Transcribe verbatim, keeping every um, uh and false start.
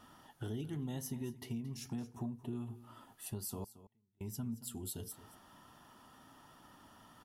Regelmäßige Themenschwerpunkte versorgen den Leser mit Zusätzen.